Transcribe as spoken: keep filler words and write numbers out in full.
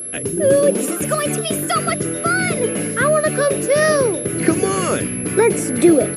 Ooh, this is going to be so much fun! I want to come too! Come on! Let's do it.